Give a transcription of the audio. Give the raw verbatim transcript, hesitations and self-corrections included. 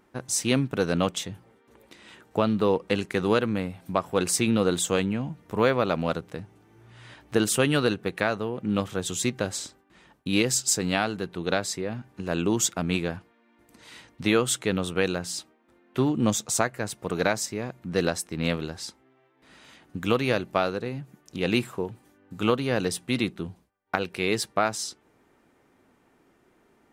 siempre de noche, cuando el que duerme bajo el signo del sueño prueba la muerte. Del sueño del pecado nos resucitas, y es señal de tu gracia la luz amiga. Dios que nos velas, tú nos sacas por gracia de las tinieblas. Gloria al Padre y al Hijo, gloria al Espíritu, al que es paz,